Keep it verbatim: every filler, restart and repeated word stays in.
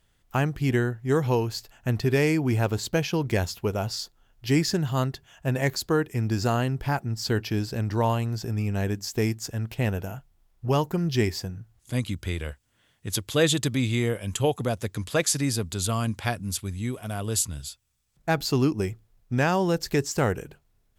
I'm Peter, your host, and today we have a special guest with us, Jason Hunt, an expert in design patent searches and drawings in the United States and Canada. Welcome, Jason. Thank you, Peter. It's a pleasure to be here and talk about the complexities of design patents with you and our listeners. Absolutely. Now let's get started.